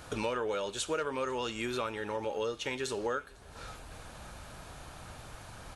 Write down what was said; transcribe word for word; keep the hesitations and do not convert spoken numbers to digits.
The motor oil, just whatever motor oil you use on your normal oil changes will work.